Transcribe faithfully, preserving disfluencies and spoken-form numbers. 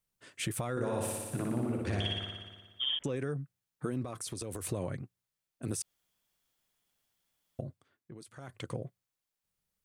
She fired off in a moment of panic. Later, her inbox was overflowing, and the it was practical.